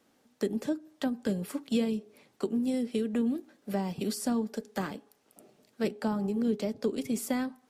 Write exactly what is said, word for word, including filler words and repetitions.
tỉnh thức trong từng phút giây, cũng như hiểu đúng và hiểu sâu thực tại. Vậy còn những người trẻ tuổi thì sao?